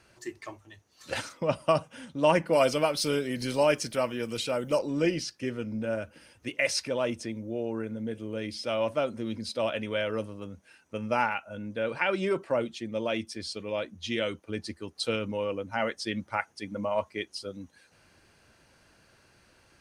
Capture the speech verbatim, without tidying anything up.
company. Well, likewise, I'm absolutely delighted to have you on the show, not least given uh, the escalating war in the Middle East. So I don't think we can start anywhere other than than that. And uh, how are you approaching the latest sort of like geopolitical turmoil and how it's impacting the markets? And